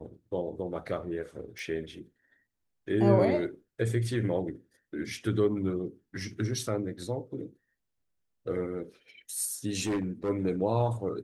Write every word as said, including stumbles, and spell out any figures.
dans, dans ma carrière euh, chez Engie. Et Ah ouais? euh, effectivement, oui. Je te donne euh, ju- juste un exemple. Euh, Si j'ai une bonne mémoire, euh,